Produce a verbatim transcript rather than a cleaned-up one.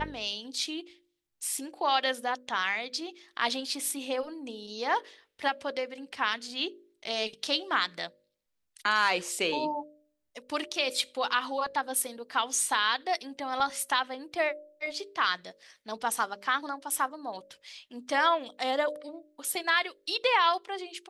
Exatamente, cinco horas da tarde, a gente se reunia para poder brincar de é, queimada. Ai, sei. O- Porque, tipo, a rua estava sendo calçada, então ela estava interditada. Não passava carro, não passava moto. Então, era o, o cenário ideal para a gente